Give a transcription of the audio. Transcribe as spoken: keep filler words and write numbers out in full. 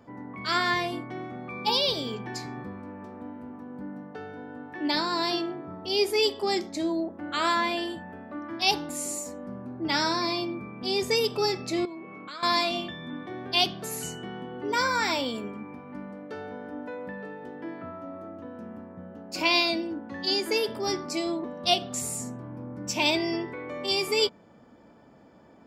I ate. nine is equal to I x. nine is equal to I x nine. ten is equal to x. ten is equal